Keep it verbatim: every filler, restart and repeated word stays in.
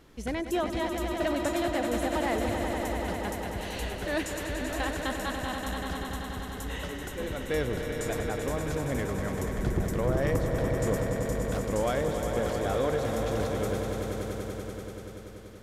Dice en Antioquia, pero muy pequeño te fuiste para él. Este delantero, la trova no es un género, mi amor. La trova es folclore. La trova es verseadores en muchos estilos de